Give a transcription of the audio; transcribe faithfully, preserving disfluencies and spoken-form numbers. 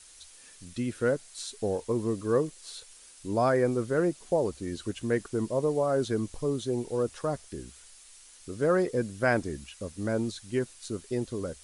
Defects or overgrowths lie in the very qualities which make them otherwise imposing or attractive, the very advantage of men's gifts of intellect